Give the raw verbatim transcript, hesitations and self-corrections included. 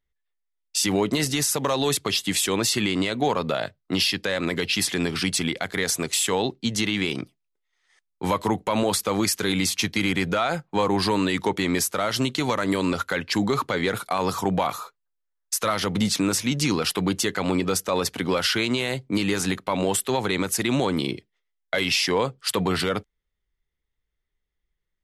Сегодня здесь собралось почти все население города, не считая многочисленных жителей окрестных сел и деревень. Вокруг помоста выстроились в четыре ряда вооруженные копьями стражники в вороненных кольчугах поверх алых рубах. Стража бдительно следила, чтобы те, кому не досталось приглашения, не лезли к помосту во время церемонии, а еще, чтобы жертв